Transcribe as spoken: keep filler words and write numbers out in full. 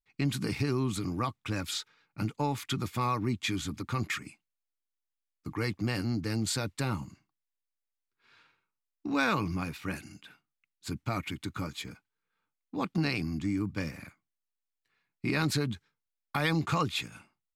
into the hills and rock clefts and off to the far reaches of the country. The great men then sat down. "Well, my friend," said Patrick de Culcher, "what name do you bear?" He answered, "I am Culcher,